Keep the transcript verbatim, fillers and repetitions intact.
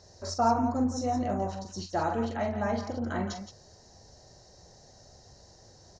Der Volkswagen-Konzern erhoffte sich dadurch einen leichteren Einstieg